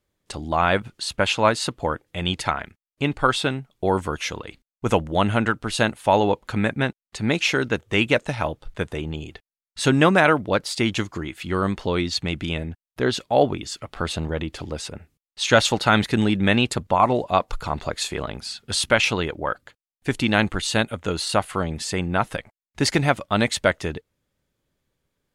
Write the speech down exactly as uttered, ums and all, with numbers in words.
to live, specialized support anytime, in person or virtually, with a one hundred percent follow-up commitment to make sure that they get the help that they need. So no matter what stage of grief your employees may be in, there's always a person ready to listen. Stressful times can lead many to bottle up complex feelings, especially at work. fifty-nine percent of those suffering say nothing. This can have unexpected